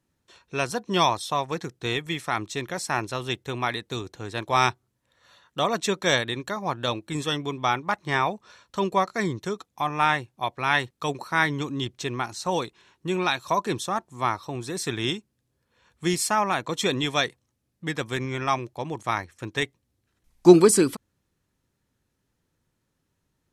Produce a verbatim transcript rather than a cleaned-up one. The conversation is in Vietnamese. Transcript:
là rất nhỏ so với thực tế vi phạm trên các sàn giao dịch thương mại điện tử thời gian qua. Đó là chưa kể đến các hoạt động kinh doanh buôn bán bát nháo thông qua các hình thức online, offline, công khai nhộn nhịp trên mạng xã hội nhưng lại khó kiểm soát và không dễ xử lý. Vì sao lại có chuyện như vậy? Biên tập viên Nguyên Long có một vài phân tích. Cùng với sự